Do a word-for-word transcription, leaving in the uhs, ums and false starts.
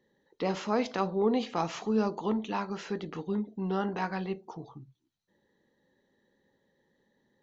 Der Feuchter Honig war früher Grundlage für die berühmten Nürnberger Lebkuchen.